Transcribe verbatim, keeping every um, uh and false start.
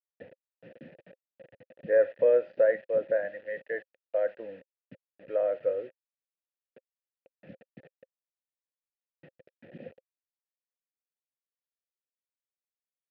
Their first site was the animated cartoon Flower Girls.